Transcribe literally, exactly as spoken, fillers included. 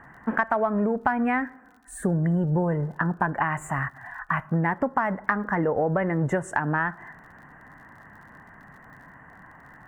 Ang katawang lupa niya, sumibol ang pag-asa at natupad ang kalooban ng Diyos Ama